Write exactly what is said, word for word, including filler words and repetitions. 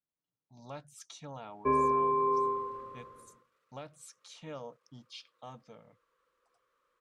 Let's kill ourselves. It's let's kill each other.